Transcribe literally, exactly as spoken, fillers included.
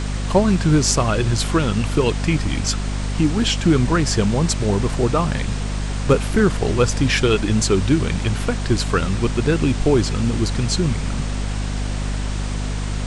Calling to his side his friend Philoctetes, he wished to embrace him once more before dying, but fearful lest he should, in so doing, infect his friend with the deadly poison that was consuming him.